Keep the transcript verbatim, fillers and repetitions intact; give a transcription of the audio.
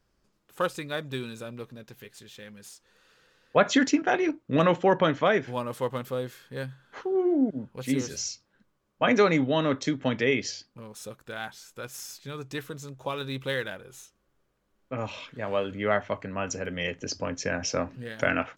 first thing I'm doing is I'm looking at the fixtures, Seamus. What's your team value? one oh four point five. one oh four point five, yeah. Whew, What's Jesus. Yours? Mine's only one oh two point eight. Oh, suck that. That's, you know, the difference in quality player that is. Oh, yeah, well, you are fucking miles ahead of me at this point, yeah, so yeah. Fair enough.